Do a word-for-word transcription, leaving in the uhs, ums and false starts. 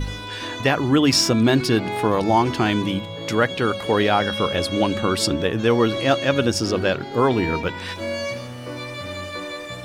That really cemented for a long time the director, choreographer as one person. There were evidences of that earlier, but